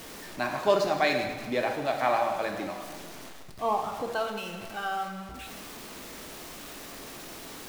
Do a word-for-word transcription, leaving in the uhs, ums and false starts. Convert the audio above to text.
Nah, aku harus ngapain nih biar aku nggak kalah sama Valentino? Oh, aku tahu nih. Um,